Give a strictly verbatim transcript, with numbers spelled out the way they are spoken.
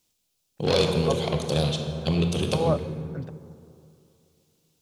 هو هيكون مريح اكتر يعني عشان اعمل الطريق ده هو كله. انت